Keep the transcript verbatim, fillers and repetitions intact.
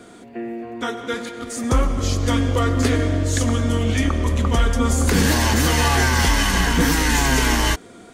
Так дайте пацанам посчитать потери. Суммы нули погибают на сцене.